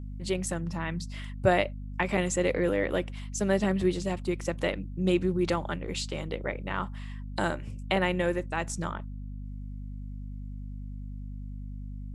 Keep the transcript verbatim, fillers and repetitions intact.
sometimes, but I kind of said it earlier, like some of the times we just have to accept that maybe we don't understand it right now. Um, and I know that that's not